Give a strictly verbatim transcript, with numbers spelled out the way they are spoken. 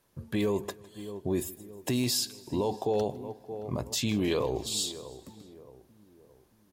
built with these local materials.